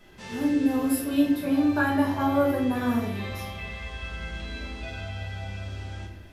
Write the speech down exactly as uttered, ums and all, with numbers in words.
And no sweet dream by the hell of a night.